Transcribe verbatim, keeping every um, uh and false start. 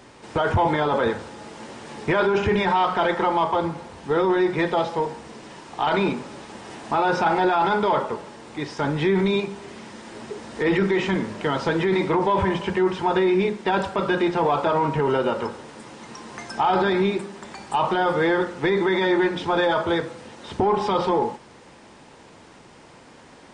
Platform मिळाला पाहिजे या दृष्टीने हा कार्यक्रम आपण वेळोवेळी घेत असतो आणि मला सांगायला आनंद वाटतो की संजीवनी एज्युकेशन किंवा संजीवनी ग्रुप ऑफ इन्स्टिट्यूट्समध्येही त्याच पद्धतीचं वातावरण ठेवलं जातं. आजही आपल्या वेगवेगळ्या इव्हेंट्समध्ये आपले स्पोर्ट्स असो